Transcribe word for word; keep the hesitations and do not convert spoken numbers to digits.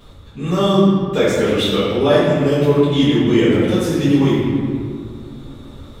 Ну, так скажем, что Lightning Network и любые адаптации для него